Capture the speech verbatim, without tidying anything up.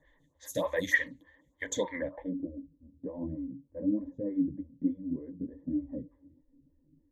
starvation. You're talking about people dying. They don't want to say the big D word, but they're saying, hey,